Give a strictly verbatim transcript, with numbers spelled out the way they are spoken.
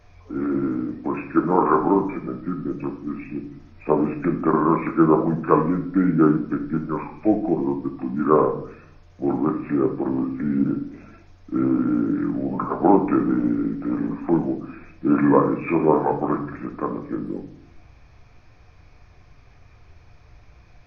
eh, pues que no rebrote, ¿me entiendes? Entonces, eh, sabes que el terreno se queda muy caliente y hay pequeños focos donde pudiera volverse a producir eh, un rebrote del de, de fuego. Es la, son las labores que se están haciendo.